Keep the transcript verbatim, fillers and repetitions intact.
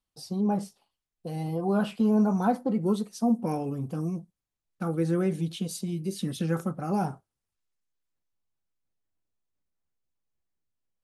assim, mas é, eu acho que anda mais perigoso que São Paulo, então talvez eu evite esse destino. Você já foi para lá?